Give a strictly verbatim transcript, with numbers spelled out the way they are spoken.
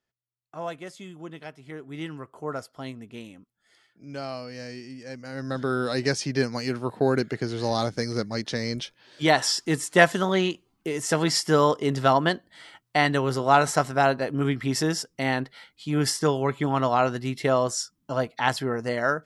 Oh, I guess you wouldn't have got to hear it. We didn't record us playing the game. No, yeah, I remember. I guess he didn't want you to record it because there's a lot of things that might change. Yes, it's definitely it's definitely still in development, and there was a lot of stuff about it that moving pieces, and he was still working on a lot of the details like as we were there.